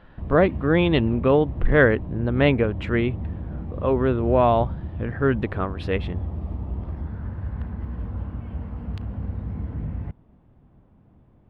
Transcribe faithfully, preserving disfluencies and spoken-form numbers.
bright green and gold parrot in the mango tree over the wall had heard the conversation.